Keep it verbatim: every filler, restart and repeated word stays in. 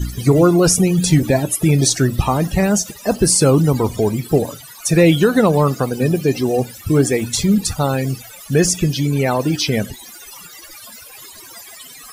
You're listening to That's the Industry Podcast, episode number forty-four. Today, you're going to learn from an individual who is a two-time Miss Congeniality champion.